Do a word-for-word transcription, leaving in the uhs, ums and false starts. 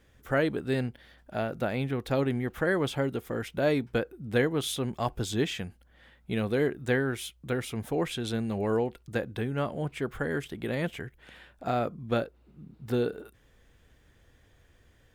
pray, but then uh, the angel told him, your prayer was heard the first day, but there was some opposition. You know, there there's there's some forces in the world that do not want your prayers to get answered. Uh, but the